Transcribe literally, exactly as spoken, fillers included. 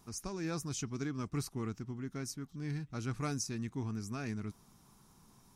Стало ясно, що потрібно прискорити публікацію книги, адже Франція нікого не знає і не розуміє.